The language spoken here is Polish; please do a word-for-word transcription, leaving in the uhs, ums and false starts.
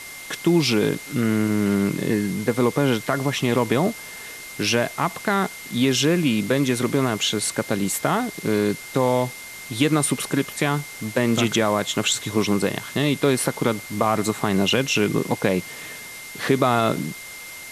którzy mm, deweloperzy tak właśnie robią, że apka, jeżeli będzie zrobiona przez Catalysta, to jedna subskrypcja będzie tak. działać na wszystkich urządzeniach. Nie? I to jest akurat bardzo fajna rzecz, że okej, okay, chyba